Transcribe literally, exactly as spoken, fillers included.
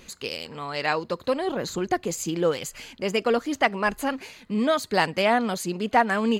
que no era autóctono y resulta que sí lo es. Desde Ecologistak Martxan nos plantean, nos invitan a un